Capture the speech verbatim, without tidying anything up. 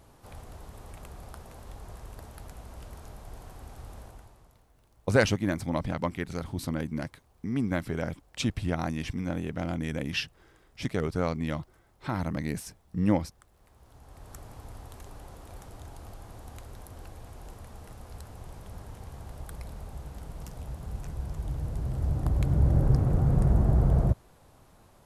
Az első kilenc hónapjában kétezer-huszonegynek mindenféle chip hiány és minden egyéb ellenére is sikerült eladnia három egész nyolc